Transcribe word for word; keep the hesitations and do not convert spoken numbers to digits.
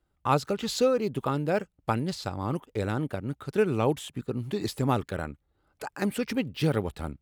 از کل چھ سٲری دکاندار پننس سامانک اعلان کرنہٕ خٲطرٕ لاؤڈ سپیکرن ہنٛد استعمال کران تہٕ امہ سۭتۍ چھ مےٚ جیرٕ وۄتھان۔